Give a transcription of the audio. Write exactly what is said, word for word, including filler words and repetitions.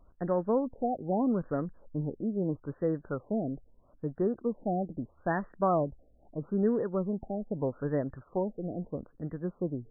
and although Trot ran with them in her eagerness to save her friend, the gate was found to be fast barred, and she knew it was impossible for them to force an entrance into the city.